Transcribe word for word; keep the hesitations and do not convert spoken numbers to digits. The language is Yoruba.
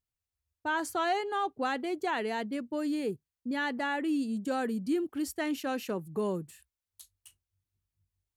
Pásítọ̀ Énọ́kù Adéjàre Adébóyè ni adarí ìjọ Redeemed Christian Church of God.